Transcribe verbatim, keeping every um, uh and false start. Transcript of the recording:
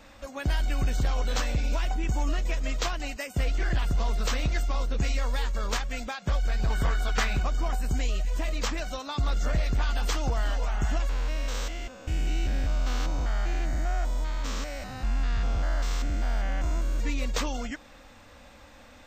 When I do the shoulder lean, white people look at me funny. They say you're not supposed to sing, you're supposed to be a rapper, rapping about dope and no sorts of things. Of course it's me, Teddy Pizzle, I'm a dread connoisseur. Plus being cool, you're